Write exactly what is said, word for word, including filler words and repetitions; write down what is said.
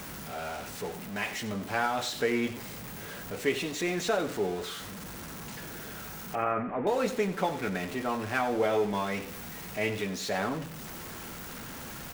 uh, for maximum power, speed, efficiency and so forth. Um, I've always been complimented on how well my engines sound.